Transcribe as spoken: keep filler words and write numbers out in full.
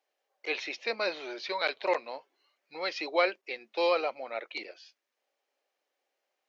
El sistema de sucesión al trono no es igual en todas las monarquías.